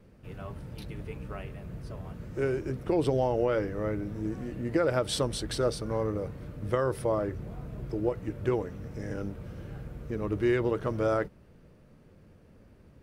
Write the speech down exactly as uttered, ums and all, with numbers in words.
you know, you do things right and so on. It goes a long way, right? You, you got to have some success in order to verify the what you're doing, and you know, to be able to come back